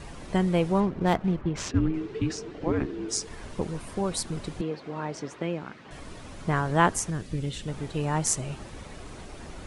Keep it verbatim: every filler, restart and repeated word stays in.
Then they won't let me be silly and peace words, but will force me to be as wise as they are. Now that's not British liberty, I say.